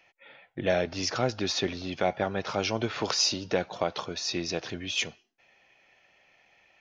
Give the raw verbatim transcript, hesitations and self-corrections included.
La disgrâce de ce lit va permettre à Jean de Fourcy d'accroître ses attributions.